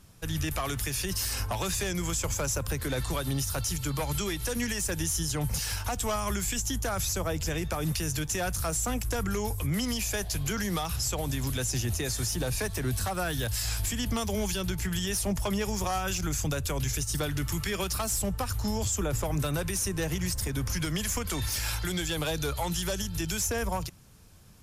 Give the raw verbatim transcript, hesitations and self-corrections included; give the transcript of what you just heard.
Validé par le préfet, refait à nouveau surface après que la cour administrative de Bordeaux ait annulé sa décision. À Thouars, le Festitaf sera éclairé par une pièce de théâtre à cinq tableaux. Mini-fête de l'U M A. Ce rendez-vous de la C G T associe la fête et le travail. Philippe Mindron vient de publier son premier ouvrage. Le fondateur du festival de poupées retrace son parcours sous la forme d'un abécédaire illustré de plus de mille photos. Le neuvième raid Andy Valide des Deux-Sèvres